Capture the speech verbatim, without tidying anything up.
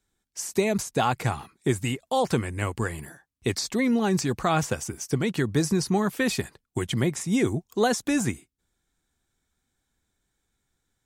Stamps dot com is the ultimate no-brainer. It streamlines your processes to make your business more efficient, which makes you less busy.